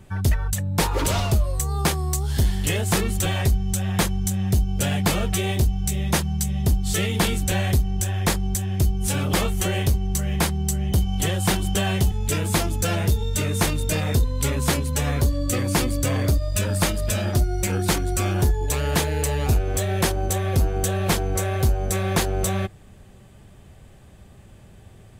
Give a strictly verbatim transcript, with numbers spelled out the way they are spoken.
Guess who's back? Back again. Shady's back. Tell a friend. Guess who's back? Guess who's back? Guess who's back? Guess who's back? Guess who's back? Guess who's back? Guess who's back?